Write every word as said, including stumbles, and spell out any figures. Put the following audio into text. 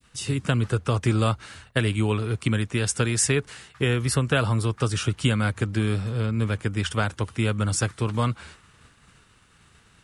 Itt említette Attila, elég jól kimeríti ezt a részét, viszont elhangzott az is, hogy kiemelkedő növekedést vártok ti ebben a szektorban.